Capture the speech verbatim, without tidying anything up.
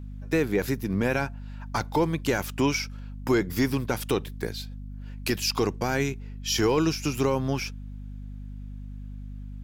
προστατεύει αυτή την μέρα ακόμη και αυτούς που εκδίδουν ταυτότητες και τους σκορπάει σε όλους τους δρόμους